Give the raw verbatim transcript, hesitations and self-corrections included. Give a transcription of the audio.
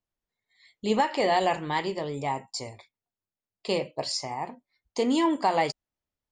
Li va quedar l'armari del llàtzer, que, per cert, tenia un calaix.